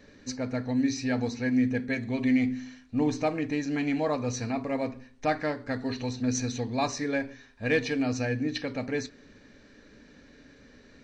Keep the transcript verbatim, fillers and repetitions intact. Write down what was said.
комисија во следните пет години, но уставните измени мора да се направат така како што сме се согласиле, рече на заедничката прес